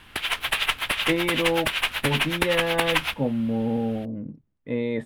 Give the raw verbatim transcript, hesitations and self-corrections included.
pero podía como eh,